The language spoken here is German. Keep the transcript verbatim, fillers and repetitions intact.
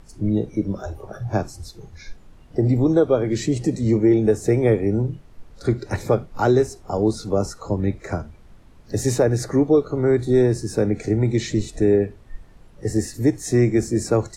ist mir eben einfach ein Herzenswunsch. Denn die wunderbare Geschichte Die Juwelen der Sängerin drückt einfach alles aus, was Comic kann. Es ist eine Screwball-Komödie, es ist eine Krimi-Geschichte, es ist witzig, es ist auch